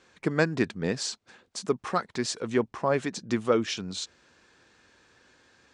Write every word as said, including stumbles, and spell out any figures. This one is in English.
commended, miss, to the practice of your private devotions.